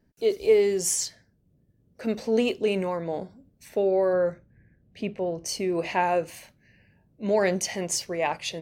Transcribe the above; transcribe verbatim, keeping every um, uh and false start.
it is completely normal for people to have more intense reactions.